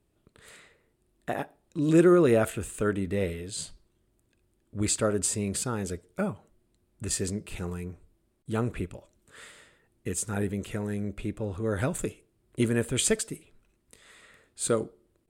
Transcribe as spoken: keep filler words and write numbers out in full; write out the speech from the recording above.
At, literally after thirty days, we started seeing signs like, oh, this isn't killing young people. It's not even killing people who are healthy, even if they're sixty. So